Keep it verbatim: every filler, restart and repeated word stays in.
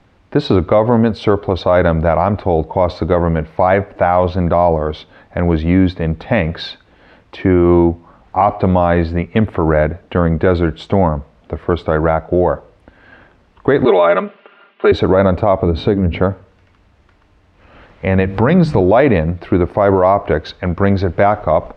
This is a government surplus item that I'm told cost the government five thousand dollars and was used in tanks to optimize the infrared during Desert Storm, the first Iraq War. Great little item. Place it right on top of the signature. And it brings the light in through the fiber optics and brings it back up